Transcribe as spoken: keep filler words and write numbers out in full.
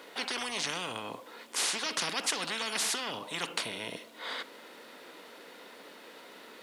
그렇기 때문이죠. 지가 잡았지 어딜 가겠어. 이렇게